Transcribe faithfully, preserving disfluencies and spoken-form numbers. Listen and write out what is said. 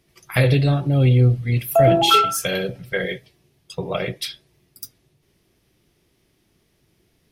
"I did not know you read French," he said, very polite.